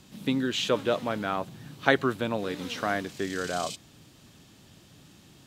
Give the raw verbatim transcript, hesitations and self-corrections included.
fingers shoved up my mouth, hyperventilating, trying to figure it out.